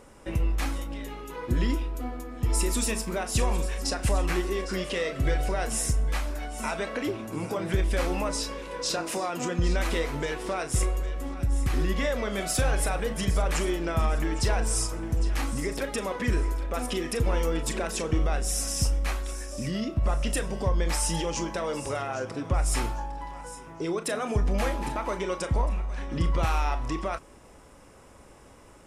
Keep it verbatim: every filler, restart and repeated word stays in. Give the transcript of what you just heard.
Li, c'est sous inspiration, chaque fois je écrit quelques belles phrases. Avec lui, je veux faire romance, chaque fois je joue Nina quelques belles phrases. Ligue moi-même seul, ça veut dire qu'il va jouer dans le jazz. Il respecte ma pile parce qu'il était pour une éducation de base. Li, pas quitter pourquoi même si on joue le temps on bras très passé. Et au talent pour moi, pas quoi l'autre corps, li pas dépasse.